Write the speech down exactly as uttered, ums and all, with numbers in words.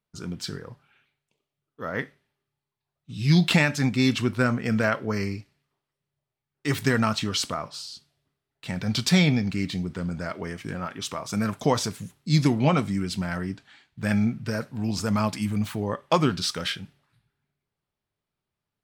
is immaterial, right? You can't engage with them in that way if they're not your spouse. Can't entertain engaging with them in that way if they're not your spouse. And then, of course, if either one of you is married, then that rules them out even for other discussion.